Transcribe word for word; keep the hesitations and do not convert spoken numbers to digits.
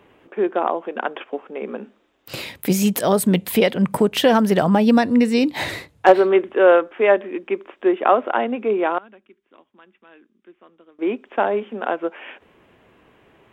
Pilger auch in Anspruch nehmen. Wie sieht's aus mit Pferd und Kutsche? Haben Sie da auch mal jemanden gesehen? Also mit äh, Pferd gibt es durchaus einige, ja. Da gibt es auch manchmal besondere Wegzeichen. Also